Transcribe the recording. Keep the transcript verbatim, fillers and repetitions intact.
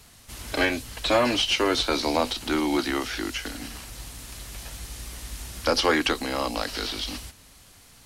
I mean, Tom's choice has a lot to do with your future. That's why you took me on like this, isn't it?